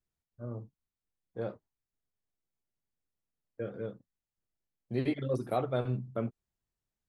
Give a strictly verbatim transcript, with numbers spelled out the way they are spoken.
Ja, ja, ja, ja. Nee, genau, also gerade beim, beim